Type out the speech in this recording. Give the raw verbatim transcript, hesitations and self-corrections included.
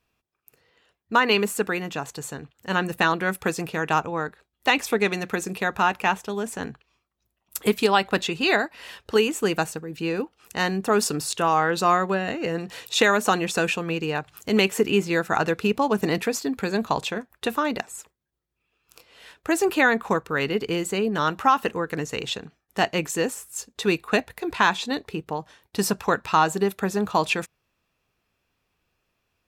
My name is Sabrina Justison, and I'm the founder of prison care dot org. Thanks for giving the Prison Care Podcast a listen. If you like what you hear, please leave us a review and throw some stars our way and share us on your social media. It makes it easier for other people with an interest in prison culture to find us. Prison Care Incorporated is a nonprofit organization that exists to equip compassionate people to support positive prison culture